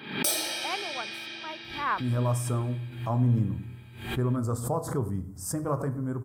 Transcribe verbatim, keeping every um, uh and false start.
em relação ao menino. Pelo menos as fotos que eu vi, sempre ela está em primeiro